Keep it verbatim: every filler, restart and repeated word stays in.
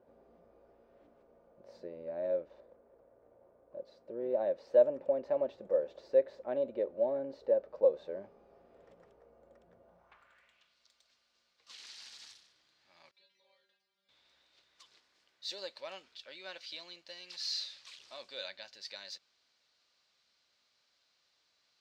Let's see, I have, that's three, I have seven points. How much to burst? Six. I need to get one step closer. Oh, good lord. Zulik, why don't, are you out of healing things? Oh, good, I got this guy's...